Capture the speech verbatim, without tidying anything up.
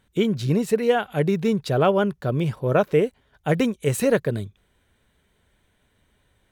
ᱤᱧ ᱡᱤᱱᱤᱥ ᱨᱮᱭᱟᱜ ᱟᱹᱰᱤ ᱫᱤᱱ ᱪᱟᱞᱟᱣᱟᱱ ᱠᱟᱹᱢᱤ ᱦᱚᱨᱟᱛᱮ ᱟᱹᱰᱤᱧ ᱮᱥᱮᱨ ᱟᱠᱟᱱᱟᱧ ᱾